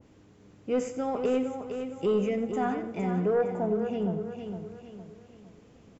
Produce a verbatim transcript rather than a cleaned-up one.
Yusnor Ef, Adrian Tan and Loh Kok Heng.